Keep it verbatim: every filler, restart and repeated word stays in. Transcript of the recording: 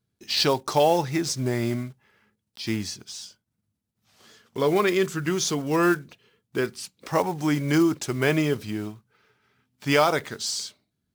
shall call his name Jesus. Well, I want to introduce a word that's probably new to many of you, Theotokos.